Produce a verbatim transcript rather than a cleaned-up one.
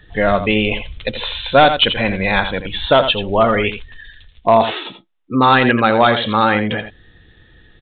I'll be, it's such a pain in the ass, it'll be such a worry off mine and my wife's mind.